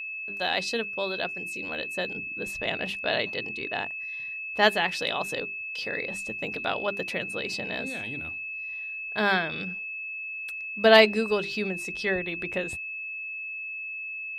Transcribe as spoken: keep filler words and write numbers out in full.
The, I should have pulled it up and seen what it said in the Spanish, but I didn't do that. That's actually also curious to think about what the translation is. Yeah, you know. Um, but I Googled human security because